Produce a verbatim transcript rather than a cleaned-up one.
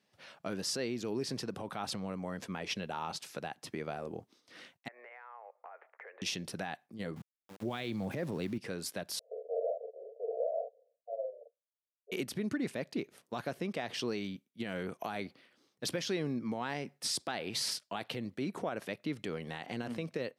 overseas or listened to the podcast and wanted more information, had asked for that to be available. And now I've transitioned to that, you know, way more heavily because that's, it's been pretty effective. Like I think actually, you know, I, especially in my space, I can be quite effective doing that. And I mm. think that